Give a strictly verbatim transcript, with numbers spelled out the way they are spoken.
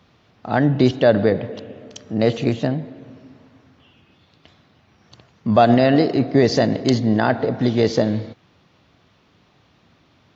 undisturbed. Next question. Bernoulli equation is not application.